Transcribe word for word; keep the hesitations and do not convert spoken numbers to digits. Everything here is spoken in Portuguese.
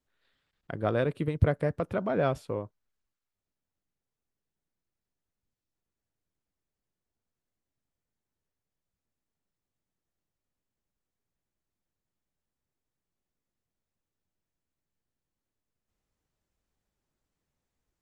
A galera que vem pra cá é pra trabalhar só.